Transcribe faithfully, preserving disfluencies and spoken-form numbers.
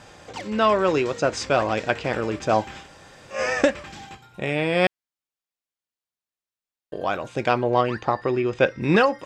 No, really, what's that spell? I, I can't really tell. And... oh, I don't think I'm aligned properly with it. Nope!